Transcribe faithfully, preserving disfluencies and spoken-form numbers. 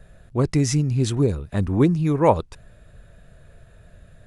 what is in his will, and when he wrought,